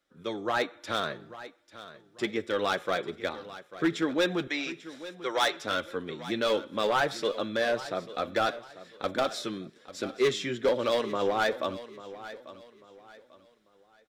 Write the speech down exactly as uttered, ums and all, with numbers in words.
the right time to get their life right with God. Preacher, when would be the right time for me? You know, my life's a mess. I've, I've got, I've got some, some issues going on in my life. I'm,